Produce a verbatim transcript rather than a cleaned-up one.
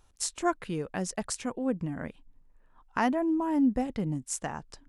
struck you as extraordinary. I don't mind betting it's that.